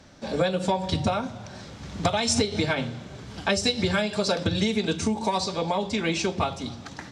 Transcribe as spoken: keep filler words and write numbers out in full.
I went to form Kita, but I stayed behind. I stayed behind because I believe in the true cause of a multiracial party.